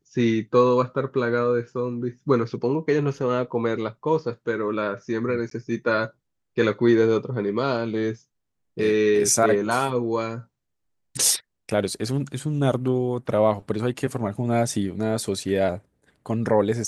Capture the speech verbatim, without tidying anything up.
si todo va a estar plagado de zombies. Bueno, supongo que ellos no se van a comer las cosas, pero la siembra necesita que la cuide de otros animales, Eh, eh, que el exacto. agua. Claro, es, es un, es un arduo trabajo, por eso hay que formar como una, así, una sociedad con roles